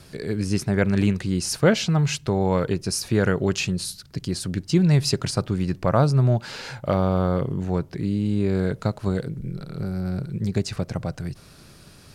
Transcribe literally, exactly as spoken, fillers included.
Здесь, наверное, линк есть с фэшном, что эти сферы очень такие субъективные, все красоту видят по-разному. Вот. И как вы негатив отрабатываете?